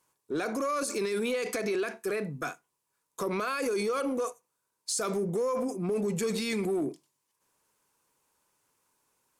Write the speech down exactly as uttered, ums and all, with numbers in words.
Lagros ina wi'e kadi Lac Redba ko maayo yongo sabu goobu mo ngu jogi ngu.